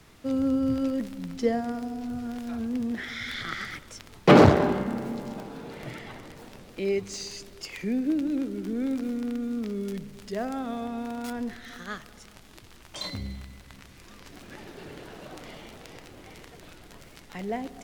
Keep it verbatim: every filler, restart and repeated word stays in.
Udon hot. It's too darn hot. I like